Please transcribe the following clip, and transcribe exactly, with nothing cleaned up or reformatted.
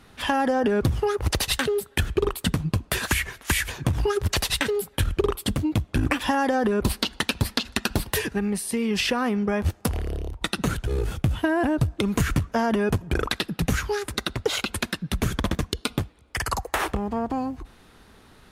Let me see you shine bright.